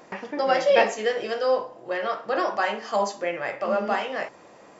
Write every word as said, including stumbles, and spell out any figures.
no but actually in Sweden even though we're not we're not buying house brand right but we're buying like